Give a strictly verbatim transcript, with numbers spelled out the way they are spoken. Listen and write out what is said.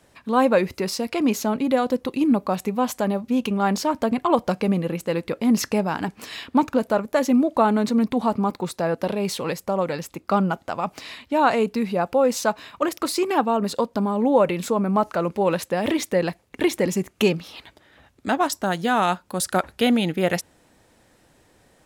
Laivayhtiössä ja Kemissä on idea otettu innokkaasti vastaan ja Viking Line saattaakin aloittaa Kemin risteilyt jo ensi keväänä. Matkalle tarvittaisiin mukaan noin semmoinen tuhat matkustajaa, jotta reissu olisi taloudellisesti kannattava. Ja ei tyhjää poissa. Olisitko sinä valmis ottamaan luodin Suomen matkailun puolesta ja risteillä, risteilisit Kemiin? Mä vastaan jaa, koska Kemin vieressä